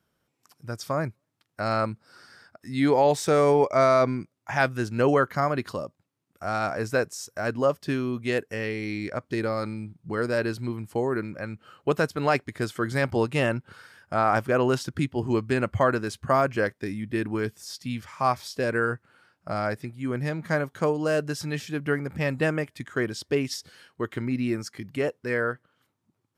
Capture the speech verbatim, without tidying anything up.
That's fine. Um, you also um, have this Nowhere Comedy Club. Uh, is that's I'd love to get a update on where that is moving forward and, and what that's been like. Because, for example, again, uh, I've got a list of people who have been a part of this project that you did with Steve Hofstetter. Uh, I think you and him kind of co-led this initiative during the pandemic to create a space where comedians could get their